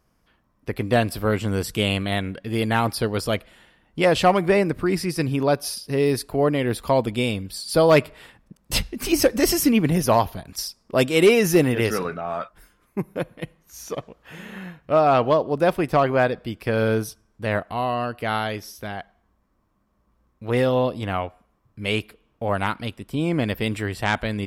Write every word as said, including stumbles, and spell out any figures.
the condensed version of this game, and the announcer was like, yeah, Sean McVay in the preseason, he lets his coordinators call the games. So, like, these are, this isn't even his offense. Like, it is and it isn't. It's really not. so, uh, well, we'll definitely talk about it because there are guys that will, you know, make or not make the team, and if injuries happen,